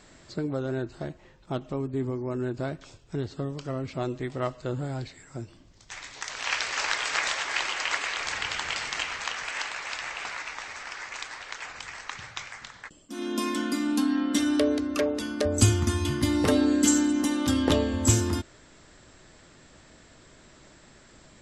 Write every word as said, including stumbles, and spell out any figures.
સંગ બધાને થાય, આત્મબુદ્ધિ ભગવાનને થાય અને સર્વ પ્રકાર શાંતિ પ્રાપ્ત થાય. આશીર્વાદ.